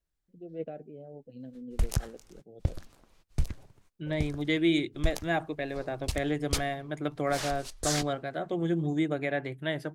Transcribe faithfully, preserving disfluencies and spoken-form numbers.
जो बेकार की है वो कहीं ना कहीं मुझे बेकार लगती है बहुत ज़्यादा। नहीं मुझे भी, मैं मैं आपको पहले बताता हूँ, पहले जब मैं मतलब थोड़ा सा कम उम्र का था तो मुझे मूवी वगैरह देखना ये सब